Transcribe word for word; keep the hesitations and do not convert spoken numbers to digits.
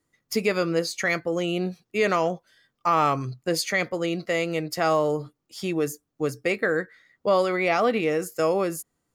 to give him this trampoline, you know, um, this trampoline thing until he was, was bigger. Well, the reality is though, is